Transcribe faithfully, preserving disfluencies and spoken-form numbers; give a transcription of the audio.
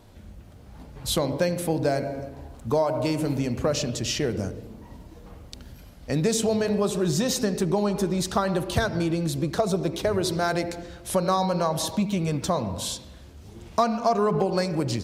So I'm thankful that God gave him the impression to share that. And this woman was resistant to going to these kind of camp meetings because of the charismatic phenomena of speaking in tongues, unutterable languages.